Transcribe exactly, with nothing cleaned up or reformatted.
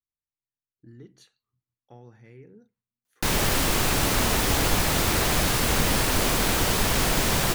Lit all hail.